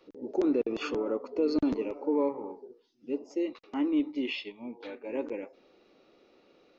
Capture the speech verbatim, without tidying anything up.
gukunda bishobora kutazongera kubaho ndetse nta n'ibyishimo byagaragara